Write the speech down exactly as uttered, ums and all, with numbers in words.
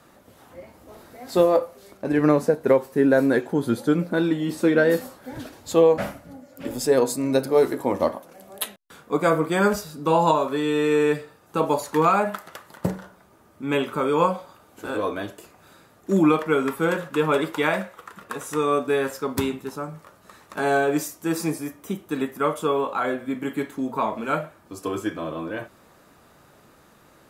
Så jeg driver nå og setter opp til en kosestund, en lys og greier. Så vi får se hvordan dette går. Vi kommer snart da. Ok, folkens. Da har vi tabasco her. Melk har vi også. Sjokolademelk. Ola prøvde før. Det har ikke jeg. Så det skal bli interessant. Eh, hvis det synes vi titter litt rart, så er vi bruker to kameraer. Så står vi siden av hverandre.